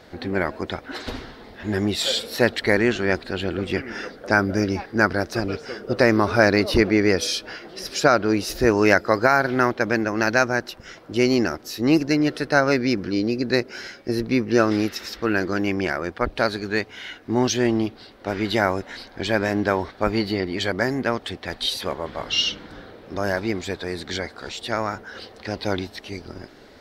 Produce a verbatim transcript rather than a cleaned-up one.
W tym roku to na miseczkę ryżu, jak to, że ludzie tam byli nawracani. Tutaj mohery ciebie, wiesz, z przodu i z tyłu jak ogarną, to będą nadawać dzień i noc. Nigdy nie czytały Biblii, nigdy z Biblią nic wspólnego nie miały. Podczas gdy murzyni powiedziały, że będą, powiedzieli, że będą czytać Słowo Boże. Bo ja wiem, że to jest grzech Kościoła katolickiego.